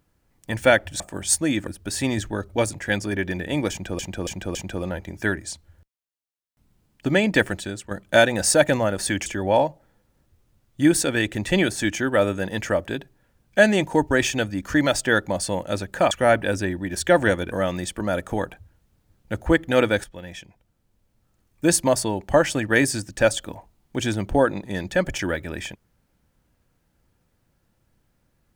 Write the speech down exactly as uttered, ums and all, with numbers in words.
In fact, for sleeve, Bassini's work wasn't translated into English until, until, until, until the nineteen thirties. The main differences were adding a second line of suture to your wall, use of a continuous suture rather than interrupted, and the incorporation of the cremasteric muscle as a cuff, described as a rediscovery of it around the spermatic cord. A quick note of explanation. This muscle partially raises the testicle, which is important in temperature regulation.